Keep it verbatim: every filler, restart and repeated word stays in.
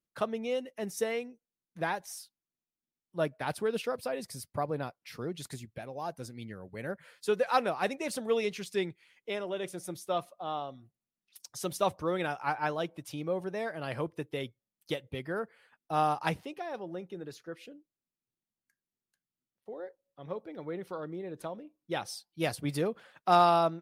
coming in and saying that's like, that's where the sharp side is, because it's probably not true. Just because you bet a lot doesn't mean you're a winner. So the, I don't know. I think they have some really interesting analytics and some stuff, um, some stuff brewing. And I, I like the team over there, and I hope that they get bigger. Uh, I think I have a link in the description for it. I'm hoping. I'm waiting for Armina to tell me. Yes. Yes, we do. Um,